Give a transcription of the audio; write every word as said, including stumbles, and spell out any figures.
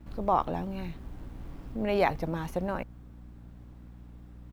ก็บอกแล้วไงไม่ได้อยากจะมาซะหน่อย